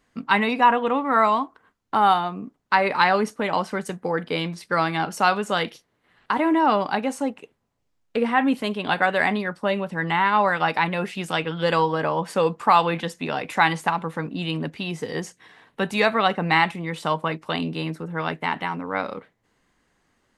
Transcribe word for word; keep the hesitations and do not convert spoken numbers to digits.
I know you got a little girl. Um, I I always played all sorts of board games growing up, so I was like, I don't know. I guess like it had me thinking like, are there any you're playing with her now, or like I know she's like little little, so it'd probably just be like trying to stop her from eating the pieces. But do you ever like imagine yourself like playing games with her like that down the road?